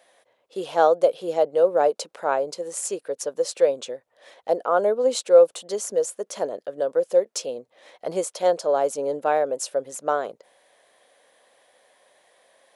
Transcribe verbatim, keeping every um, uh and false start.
He held that he had no right to pry into the secrets of the stranger, and honorably strove to dismiss the tenant of number thirteen and his tantalizing environments from his mind.